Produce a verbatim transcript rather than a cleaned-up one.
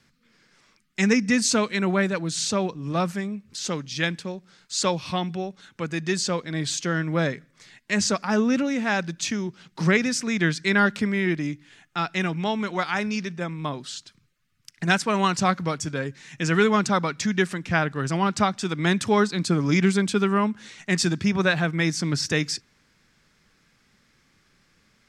And they did so in a way that was so loving, so gentle, so humble, but they did so in a stern way. And so I literally had the two greatest leaders in our community uh, in a moment where I needed them most. And that's what I want to talk about today, is I really want to talk about two different categories. I want to talk to the mentors and to the leaders into the room and to the people that have made some mistakes.